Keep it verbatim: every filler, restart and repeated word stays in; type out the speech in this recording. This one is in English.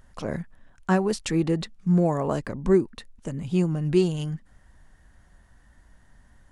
I was treated more like a brute than a human being.